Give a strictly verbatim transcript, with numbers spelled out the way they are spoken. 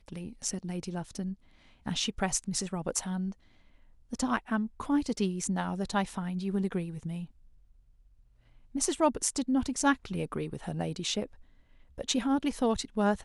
said Lady Lufton, as she pressed Missus Roberts' hand, "that I am quite at ease now that I find you will agree with me." Missus Roberts did not exactly agree with her ladyship, but she hardly thought it worth